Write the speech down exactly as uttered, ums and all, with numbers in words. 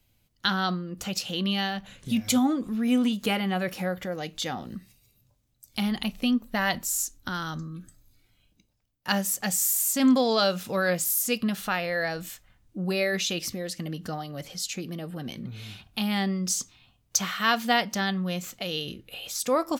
um, Titania. Yeah. You don't really get another character like Joan. And I think that's um, a, a symbol of, or a signifier of where Shakespeare is going to be going with his treatment of women. Mm-hmm. And to have that done with a historical